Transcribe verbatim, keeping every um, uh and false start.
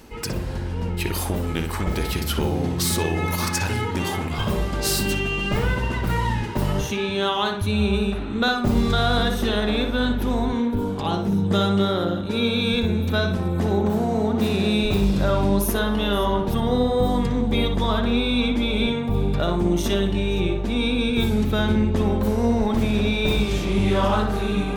که خون کودک تو سرخترین خون هاست. شیعتی مهما شربتم عذب ماء فاذكروني أو سمعتم بقريب أو شديد فانتموني. شيعتي